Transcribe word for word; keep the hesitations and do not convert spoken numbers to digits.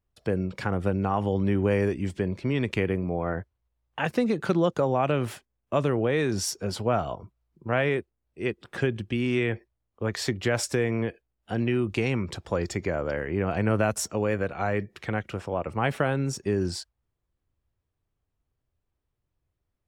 It's been kind of a novel new way that you've been communicating more. I think it could look a lot of other ways as well, right? It could be like suggesting a new game to play together. You know, I know that's a way that I connect with a lot of my friends is